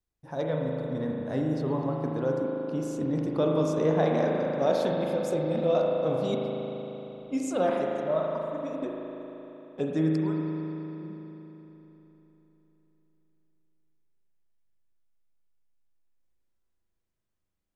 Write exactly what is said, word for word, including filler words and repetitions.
حاجة من من أي سوبر ماركت دلوقتي، كيس النيتي كلبز أي حاجة ب عشرة جنيه خمسة جنيه، اللي هو مفيش كيس واحد اللي هو أنت بتقول.